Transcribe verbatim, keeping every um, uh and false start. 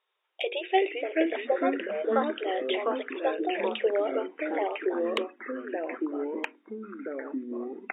Eddie Felsen is a former butler turned successful entrepreneur.